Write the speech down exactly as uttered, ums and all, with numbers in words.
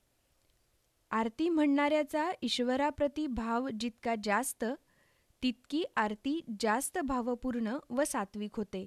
आरती म्हणणाऱ्याचा ईश्वराप्रती भाव जितका जास्त, तितकी आरती जास्त भावपूर्ण व सात्विक होते.